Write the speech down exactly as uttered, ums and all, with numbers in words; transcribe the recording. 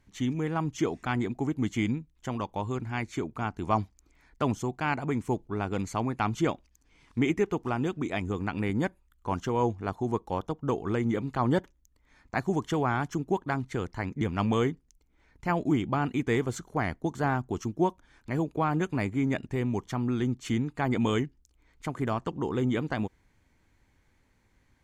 chín mươi lăm triệu ca nhiễm covid mười chín, trong đó có hơn hai triệu ca tử vong. Tổng số ca đã bình phục là gần sáu mươi tám triệu. Mỹ tiếp tục là nước bị ảnh hưởng nặng nề nhất, còn châu Âu là khu vực có tốc độ lây nhiễm cao nhất. Tại khu vực châu Á, Trung Quốc đang trở thành điểm nóng mới. Theo Ủy ban Y tế và Sức khỏe Quốc gia của Trung Quốc, ngày hôm qua nước này ghi nhận thêm một trăm lẻ chín ca nhiễm mới. Trong khi đó, tốc độ lây nhiễm tại một